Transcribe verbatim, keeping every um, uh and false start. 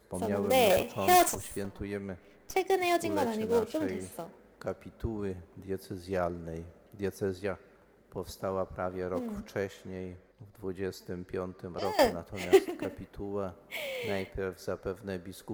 썼는데 헤어졌어. 최근에 헤어진 건 아니고 좀 됐어. Kapituły diecezjalnej. Diecezja powstała prawie rok hmm. wcześniej, w dwudziestym piątym roku, natomiast kapituła najpierw zapewne biskup